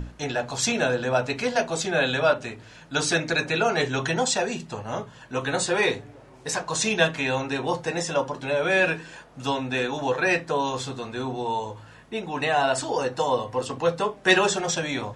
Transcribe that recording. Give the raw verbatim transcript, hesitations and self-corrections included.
en la cocina del debate. ¿Qué es la cocina del debate? Los entretelones, lo que no se ha visto, ¿no? Lo que no se ve. Esa cocina que donde vos tenés la oportunidad de ver, donde hubo retos, donde hubo ninguneadas, hubo de todo, por supuesto, pero eso no se vio.